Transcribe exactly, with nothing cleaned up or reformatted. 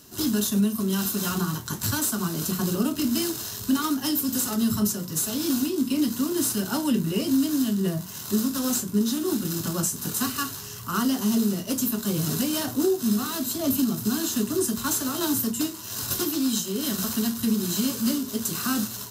برشا منكم يعرفوا اللي عندنا علاقات خاصة مع الاتحاد الأوروبي بداو من عام ألف وتسعمائة وخمسة وتسعين وين كانت تونس أول بلاد من المتوسط من جنوب المتوسط تصحح على هالاتفاقية هذيا. ومن بعد في ألفين واثناش تونس تحصل على ستاتيو بريفيليجي بارتنير بريفيليجي للاتحاد